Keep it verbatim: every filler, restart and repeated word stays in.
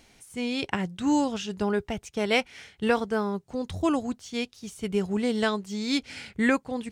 C'est à Dourges, dans le Pas-de-Calais, lors d'un contrôle routier qui s'est déroulé lundi. Le conducteur